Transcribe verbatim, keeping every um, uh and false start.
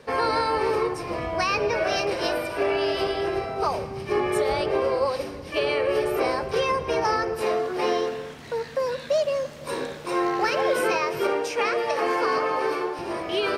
Hold when the wind is free. Hold, take hold, care of yourself, you belong to me. Boop, boop, be doo. When you sass some traffic, home, you